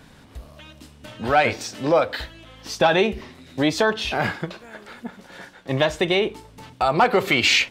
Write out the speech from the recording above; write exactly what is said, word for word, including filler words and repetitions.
Right, look. Study, research, investigate. Uh, microfiche.